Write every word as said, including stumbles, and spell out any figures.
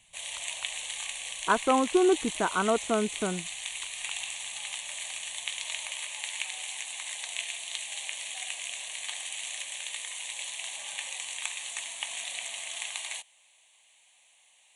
Asɔnso no kita ano tenten.